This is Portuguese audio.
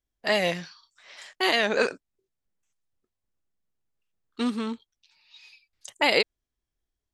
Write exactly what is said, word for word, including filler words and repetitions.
É, é, uhum. É,